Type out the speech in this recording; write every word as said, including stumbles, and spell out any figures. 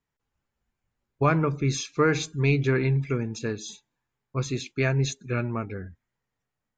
One of his first major influences was his pianist grandmother.